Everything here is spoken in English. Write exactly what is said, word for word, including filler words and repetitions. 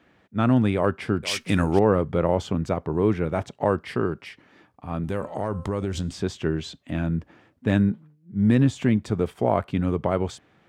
not only our church, our church in Aurora, but also in Zaporozhye. That's our church. Um, there are brothers and sisters. And then ministering to the flock, you know, the Bible